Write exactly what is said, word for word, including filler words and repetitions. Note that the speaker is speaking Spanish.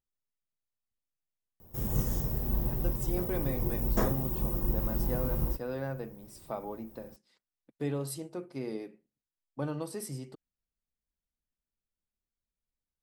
Siempre me, me gustó mucho, demasiado, demasiado, era de mis favoritas. Pero siento que, bueno, no sé si, si